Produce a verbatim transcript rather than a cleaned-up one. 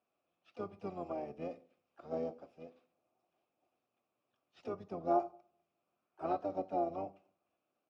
人々の前で輝かせ、人々があなた方の